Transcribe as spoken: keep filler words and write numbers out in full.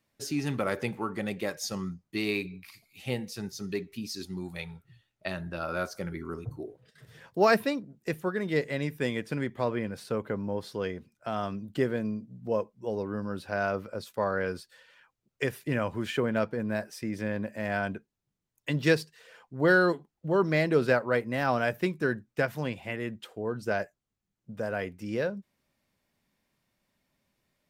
season, but I think we're going to get some big hints and some big pieces moving, and uh, that's going to be really cool. Well, I think if we're going to get anything, it's going to be probably in Ahsoka mostly, um, given what all the rumors have as far as if, you know, who's showing up in that season and and just where where Mando's at right now. And I think they're definitely headed towards that that idea.